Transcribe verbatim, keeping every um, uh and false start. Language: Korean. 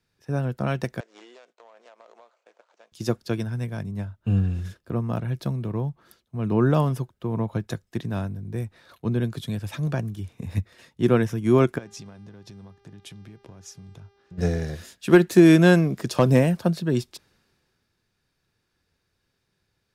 세상을 떠날 때까지 일 년 동안이 아마 음악사에서 가장 기적적인 한 해가 아니냐 음. 그런 말을 할 정도로 정말 놀라운 속도로 걸작들이 나왔는데 오늘은 그중에서 상반기 일월에서 유월까지 만들어진 음악들을 준비해 보았습니다. 네. 슈베르트는 그 전에 천칠백이십칠